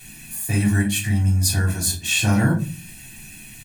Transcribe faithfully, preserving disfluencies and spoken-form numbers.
Favorite streaming service: Shudder.